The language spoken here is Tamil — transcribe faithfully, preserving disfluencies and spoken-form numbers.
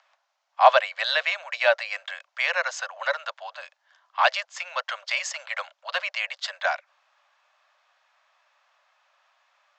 அவரை வெல்லவே முடியாது என்று பேரரசர் உணர்ந்தபோது அஜித் சிங் மற்றும் ஜெய்சிங்கிடம் உதவி தேடிச் சென்றார்.